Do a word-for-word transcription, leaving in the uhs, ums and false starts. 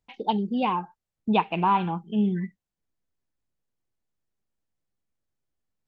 คืออันนี้ที่อยากอยากจะได้เนาะอืม